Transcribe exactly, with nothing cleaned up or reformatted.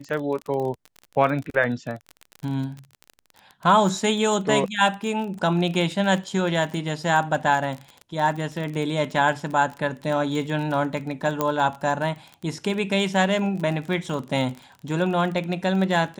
है वो तो फॉरेन क्लाइंट्स हैं। हम्म हाँ, उससे ये होता है तो कि आपकी कम्युनिकेशन अच्छी हो जाती है। जैसे आप बता रहे हैं कि आप जैसे डेली एचआर से बात करते हैं, और ये जो नॉन टेक्निकल रोल आप कर रहे हैं, इसके भी कई सारे बेनिफिट्स होते हैं। जो लोग नॉन टेक्निकल में जाते